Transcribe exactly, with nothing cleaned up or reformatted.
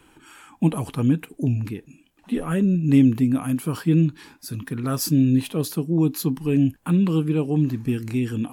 und auch damit umgehen. Die einen nehmen Dinge einfach hin, sind gelassen, nicht aus der Ruhe zu bringen. Andere wiederum, die begehren